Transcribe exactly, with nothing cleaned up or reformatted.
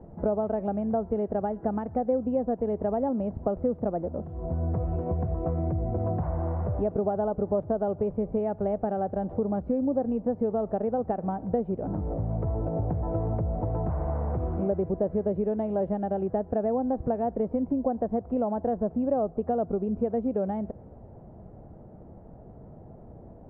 Prova el reglament del teletreball que marca deu dies de teletreball al mes pels seus treballadors. I aprovada la proposta del P S C a ple per a la transformació i modernització del carrer del Carme de Girona. La Diputació de Girona i la Generalitat preveuen desplegar tres-cents cinquanta-set quilòmetres de fibra òptica a la província de Girona entre